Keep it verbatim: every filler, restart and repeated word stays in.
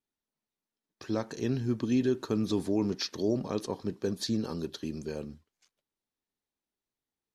Plug-in-Hybride können sowohl mit Strom als auch mit Benzin angetrieben werden.